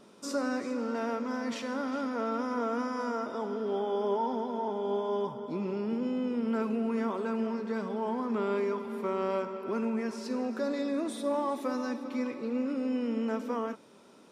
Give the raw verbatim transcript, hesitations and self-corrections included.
إلا ما شاء الله إنه يعلم الجهر وما يخفى ونيسرك لليسرى فذكر إن نفعت